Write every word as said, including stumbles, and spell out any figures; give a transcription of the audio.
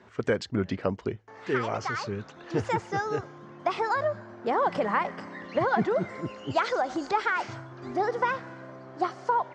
for Dansk Melodi Grand Prix. Det er bare så sødt. Du ser sød ud. Hvad hedder du? Jeg hedder Kjeld Haik. Hvad hedder du? Jeg hedder Hilde Haik. Ved du hvad? Jeg får